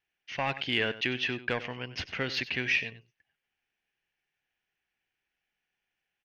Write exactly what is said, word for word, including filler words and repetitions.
Phakia due to government persecution.